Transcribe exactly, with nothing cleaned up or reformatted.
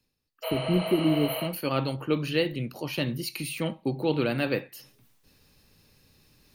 Cette mutualisation fera donc l'objet d'une prochaine discussion au cours de la navette.